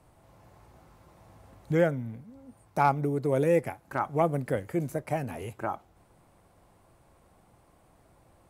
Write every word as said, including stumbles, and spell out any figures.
เรื่องตามดูตัวเลขอะว่ามันเกิดขึ้นสักแค่ไหนครับ